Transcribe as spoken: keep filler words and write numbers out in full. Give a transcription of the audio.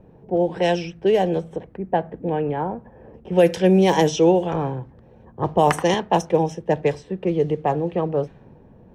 pour rajouter à notre circuit patrimonial qui va être mis à jour en, en passant parce qu'on s'est aperçu qu'il y a des panneaux qui ont besoin